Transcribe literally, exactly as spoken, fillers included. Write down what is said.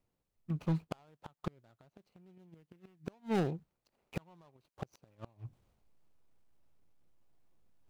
마을 밖으로 나가서 재밌는 얘기를 너무 경험하고 싶었어요.